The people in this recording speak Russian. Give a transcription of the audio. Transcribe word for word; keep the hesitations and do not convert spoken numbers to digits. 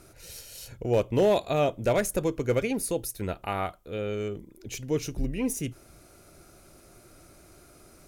Вот, но а, давай с тобой поговорим, собственно, а э, чуть больше углубимся и